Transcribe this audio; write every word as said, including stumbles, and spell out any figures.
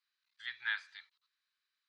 Віднести.